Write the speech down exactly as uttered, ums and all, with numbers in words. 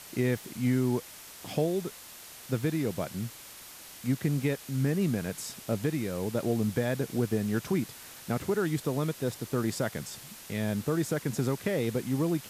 If you hold the video button, you can get many minutes of video that will embed within your tweet. Now, Twitter used to limit this to thirty seconds, and thirty seconds is okay, but you really